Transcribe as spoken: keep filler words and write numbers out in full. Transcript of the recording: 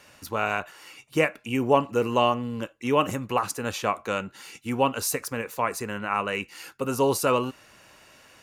where, yep, you want the long, you want him blasting a shotgun, you want a six minute fight scene in an alley, but there's also a